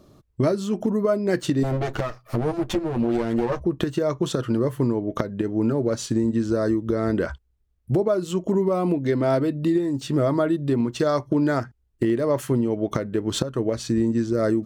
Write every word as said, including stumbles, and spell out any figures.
Bazzukulu ba Nnakirembeka ab'omutima omuyanja bakutte kyakusatu ne bafuna obukadde buna obwa siringi za Uganda. Bo bazzukulu ba Mugema abeddira enkima bamalidde mu kyakuna era bafunye obukadde busatu obwa siringi za Uganda.